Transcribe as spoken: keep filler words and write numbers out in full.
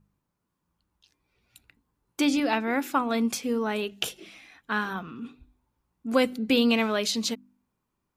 Did you ever fall into like, um, with being in a relationship